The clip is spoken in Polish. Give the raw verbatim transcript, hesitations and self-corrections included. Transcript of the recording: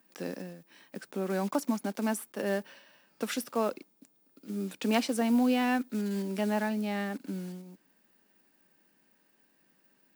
eksplorują kosmos. Natomiast to wszystko, czym ja się zajmuję, generalnie